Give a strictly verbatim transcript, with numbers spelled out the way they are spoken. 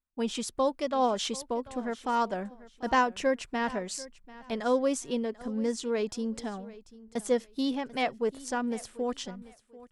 When she spoke at all, she spoke to her father about church matters, and always in a commiserating tone, as if he had met with some misfortune.